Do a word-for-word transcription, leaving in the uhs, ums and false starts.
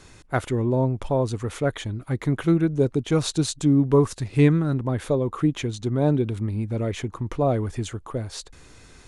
After a long pause of reflection, I concluded that the justice due both to him and my fellow creatures demanded of me that I should comply with his request.